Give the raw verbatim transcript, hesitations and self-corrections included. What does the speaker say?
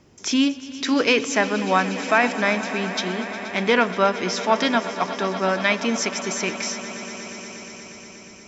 T two eight seven one five nine three G and date of birth is fourteen of October nineteen sixty-six.